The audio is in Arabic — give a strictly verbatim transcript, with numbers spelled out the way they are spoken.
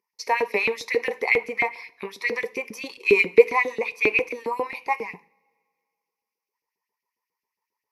تشتغل، فهي مش تقدر تأدي ده، فمش تقدر تدي بيتها الاحتياجات اللي هو محتاجها.